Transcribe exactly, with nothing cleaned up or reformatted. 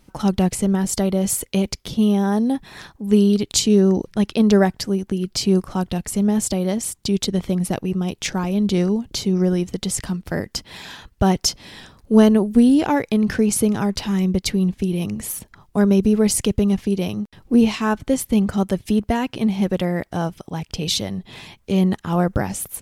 clogged ducts and mastitis, it can lead to, like indirectly lead to clogged ducts and mastitis due to the things that we might try and do to relieve the discomfort. But when we are increasing our time between feedings, or maybe we're skipping a feeding, we have this thing called the feedback inhibitor of lactation in our breasts.